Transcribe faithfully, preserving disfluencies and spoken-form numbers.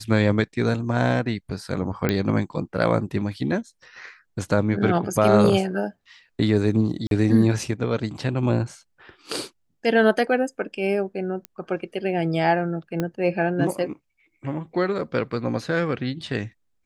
me había metido al mar y pues a lo mejor ya no me encontraban, ¿te imaginas? Estaban muy No, pues qué preocupados. miedo. Y yo de, ni- yo de niño haciendo berrinche nomás. Pero no te acuerdas por qué o que no, o por qué te regañaron o que no te dejaron No, hacer. no me acuerdo, pero pues nomás era berrinche.